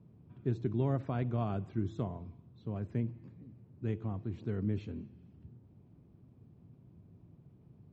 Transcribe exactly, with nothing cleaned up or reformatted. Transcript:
is to glorify God through song. So I think they accomplished their mission.